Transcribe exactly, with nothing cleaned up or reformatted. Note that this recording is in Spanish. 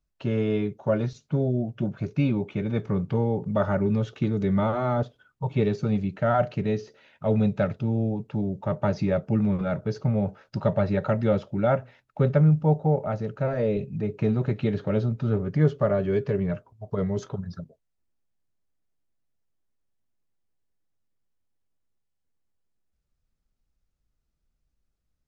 que, ¿cuál es tu, tu objetivo? ¿Quieres de pronto bajar unos kilos de más o quieres tonificar? ¿Quieres aumentar tu, tu capacidad pulmonar, pues como tu capacidad cardiovascular? Cuéntame un poco acerca de, de qué es lo que quieres, cuáles son tus objetivos para yo determinar cómo podemos comenzar.